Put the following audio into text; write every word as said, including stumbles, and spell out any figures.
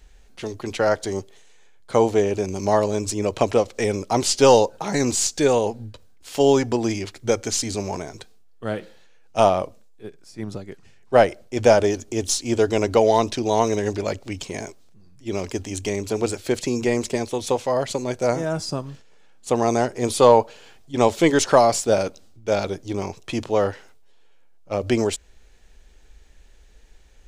from contracting COVID, and the Marlins, you know, pumped up. And I'm still, I am still fully believed that this season won't end. Right. Uh, it seems like it. Right. That it, it's either going to go on too long and they're going to be like, we can't, you know, get these games. And was it fifteen games canceled so far? Something like that? Yeah, some. Somewhere around there. And so, you know, fingers crossed that, that you know, people are uh, being responsible.